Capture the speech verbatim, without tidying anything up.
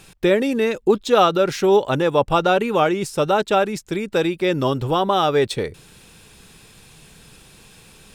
તેણીને ઉચ્ચ આદર્શો અને વફાદારીવાળી સદાચારી સ્ત્રી તરીકે નોંધવામાં આવે છે.